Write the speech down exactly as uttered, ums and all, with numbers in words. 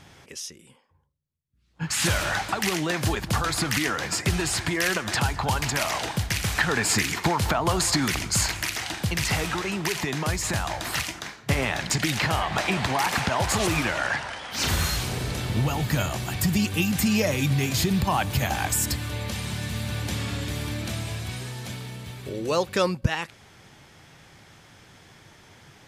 Legacy. Sir, I will live with perseverance in the spirit of Taekwondo. Courtesy for fellow students. Integrity within myself. And to become a black belt leader. Welcome to the A T A Nation Podcast. Welcome back